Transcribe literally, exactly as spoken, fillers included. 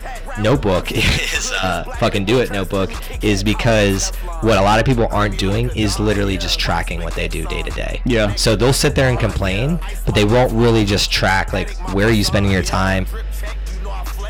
Notebook is uh, fucking do it Notebook is because what a lot of people aren't doing is literally just tracking what they do day to day. Yeah. So they'll sit there and complain, but they won't really just track like where are you spending your time.